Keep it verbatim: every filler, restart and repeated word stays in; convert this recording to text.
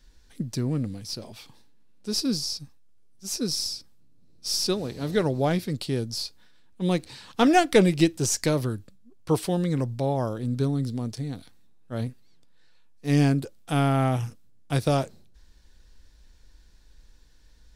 What am I doing to myself? This is, this is silly. I've got a wife and kids. I'm like, I'm not going to get discovered performing in a bar in Billings, Montana, right? And uh, I thought,